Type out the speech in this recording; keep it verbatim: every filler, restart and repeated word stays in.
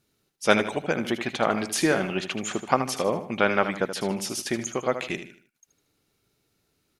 Seine Gruppe entwickelte eine Zieleinrichtung für Panzer und ein Navigationssystem für Raketen.